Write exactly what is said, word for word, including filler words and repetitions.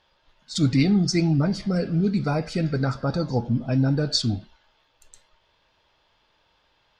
Zudem singen manchmal nur die Weibchen benachbarter Gruppen einander zu.